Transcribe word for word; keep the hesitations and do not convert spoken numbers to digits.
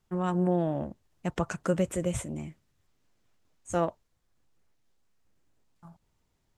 はもう、やっぱ格別ですね。そう。